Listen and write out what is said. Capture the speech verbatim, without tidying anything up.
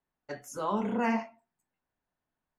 azzurre